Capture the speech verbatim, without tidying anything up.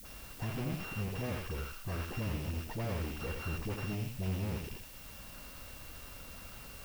Happiness and character are the qualities of complexity and unity.